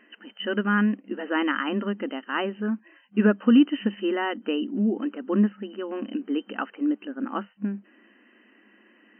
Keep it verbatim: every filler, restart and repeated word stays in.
spricht Schirdewan über seine Eindrücke der Reise, über politische Fehler der E U und der Bundesregierung im Blick auf den Mittleren Osten,